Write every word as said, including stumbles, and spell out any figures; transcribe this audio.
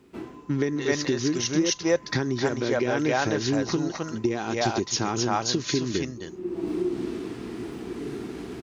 Wenn, wenn es gewünscht, gewünscht wird, kann ich, kann aber, ich aber gerne, gerne versuchen, versuchen derartige, derartige Zahlen, Zahlen zu finden. Zu finden.